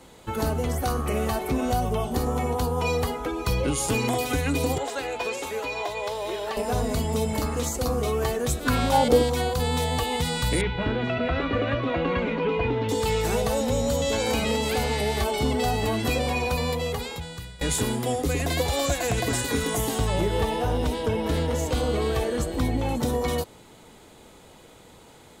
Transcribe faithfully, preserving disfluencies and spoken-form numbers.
Cada instante a tu lado, amor. Son momentos de pasión. Regalito, mi tesoro, eres tu amor. Y para siempre tú y yo. Cada minuto, cada instante a tu lado, amor. Es un momento de pasión. Y regalito, mi tesoro, eres tu amor.